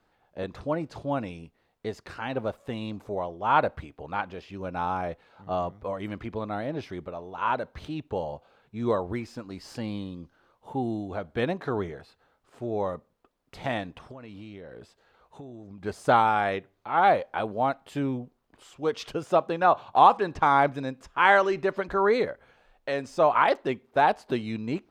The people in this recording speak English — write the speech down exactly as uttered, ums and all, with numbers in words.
And twenty twenty is kind of a theme for a lot of people, not just you and I, mm-hmm. uh, or even people in our industry, but a lot of people you are recently seeing who have been in careers for ten, twenty years, who decide, all right, I want to switch to something else, oftentimes an entirely different career. And so I think that's the unique